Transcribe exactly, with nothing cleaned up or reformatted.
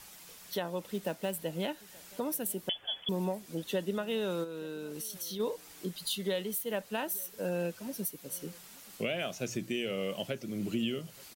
qui a repris ta place derrière. Comment ça s'est passé ce moment? Donc tu as démarré euh, C T O et puis tu lui as laissé la place. Euh, comment ça s'est passé? Ouais, alors ça c'était euh, en fait donc Brieux.